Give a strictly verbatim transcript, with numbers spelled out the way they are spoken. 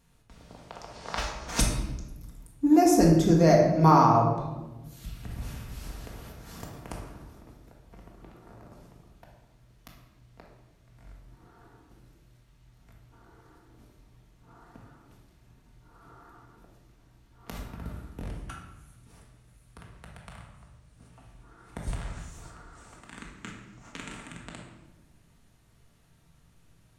Listen to that mob.